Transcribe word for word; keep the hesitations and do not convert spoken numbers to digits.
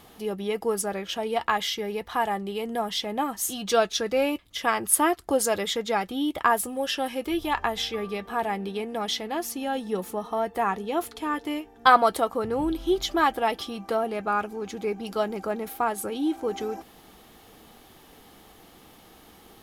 ارزیابی گزارش‌های اشیای پرنده ناشناس ایجاد شده چند صد گزارش جدید از مشاهده اشیای پرنده ناشناس یا یوفوها دریافت کرده، اما تاکنون هیچ مدرکی دال بر وجود بیگانگان فضایی وجود